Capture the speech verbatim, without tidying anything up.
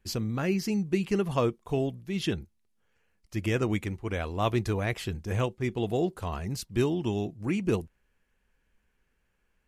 this amazing beacon of hope called Vision. Together we can put our love into action to help people of all kinds build or rebuild.